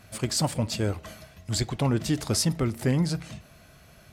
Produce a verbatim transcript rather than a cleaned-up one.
Afrique sans frontières. Nous écoutons le titre Simple Things